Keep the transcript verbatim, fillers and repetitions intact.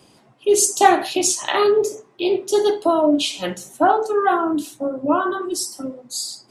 He stuck his hand into the pouch and felt around for one of the stones.